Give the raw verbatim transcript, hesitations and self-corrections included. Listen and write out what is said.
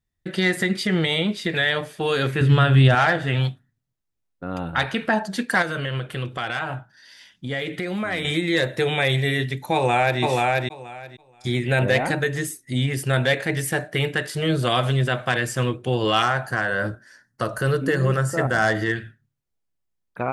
Que recentemente, né, eu fui, eu fiz uma viagem Ah, aqui perto de casa mesmo, aqui no Pará. E aí tem uma hum. ilha, tem uma ilha de Colares, que na É? década de, isso, na década de setenta tinha uns OVNIs aparecendo por lá, cara, tocando Que terror na isso, cara? cidade.